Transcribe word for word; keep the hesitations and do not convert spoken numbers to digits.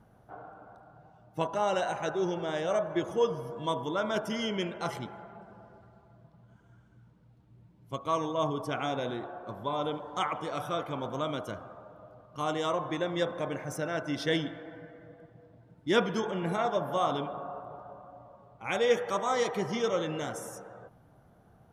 فقال أحدهما يا رب خذ مظلمتي من أخي. فقال الله تعالى للظالم أعط أخاك مظلمته. قال يا رب لم يبق من حسناتي شيء. يبدو أن هذا الظالم عليه قضايا كثيرة للناس،